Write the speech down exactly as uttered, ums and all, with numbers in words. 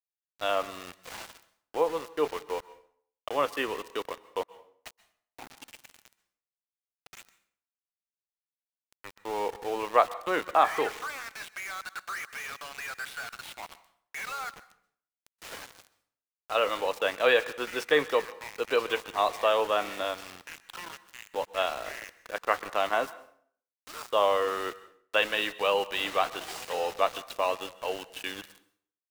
Um, what was the skill point for? I want to see what the skill point was for. For all the rats to move. Ah, cool. I don't remember what I was saying. Oh yeah, because this game's got a bit of a different art style than um, what uh, a Crack in Time has. So they may well be Ratchet's or Ratchet's father's old shoes.